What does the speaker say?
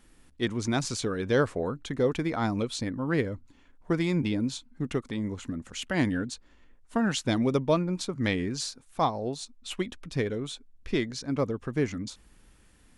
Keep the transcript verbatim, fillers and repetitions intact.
It was necessary, therefore, to go to the island of Saint Maria, where the Indians, who took the Englishmen for Spaniards, furnished them with abundance of maize, fowls, sweet potatoes, pigs, and other provisions.